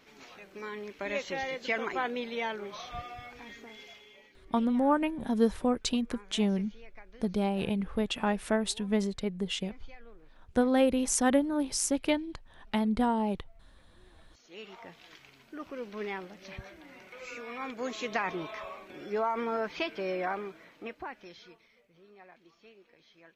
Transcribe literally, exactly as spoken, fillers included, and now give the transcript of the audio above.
On the morning of the fourteenth of June, the day in which I first visited the ship, the lady suddenly sickened and died.